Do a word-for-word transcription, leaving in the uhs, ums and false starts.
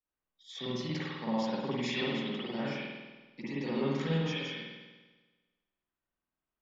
Son titre pendant sa production et son tournage était un homme très recherché.